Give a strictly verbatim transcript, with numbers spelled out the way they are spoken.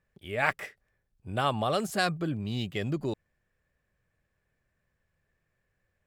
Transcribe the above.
యాక్. నా మలం శాంపిల్ మీకెందుకు?